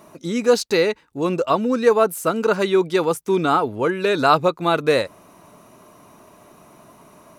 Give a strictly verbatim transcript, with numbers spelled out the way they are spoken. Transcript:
ಈಗಷ್ಟೇ ಒಂದ್ ಅಮೂಲ್ಯವಾದ್ ಸಂಗ್ರಹಯೋಗ್ಯ ವಸ್ತುನ ಒಳ್ಳೆ ಲಾಭಕ್ ಮಾರ್ದೆ.